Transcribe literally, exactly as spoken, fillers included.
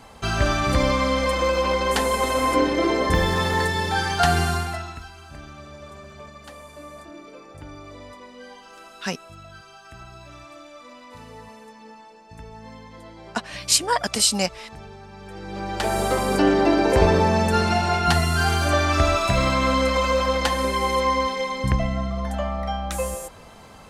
はい。あ、しま、私ね、